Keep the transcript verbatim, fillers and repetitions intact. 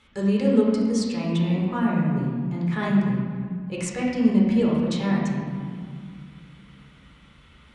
Alida looked at the stranger inquiringly and kindly, expecting an appeal for charity.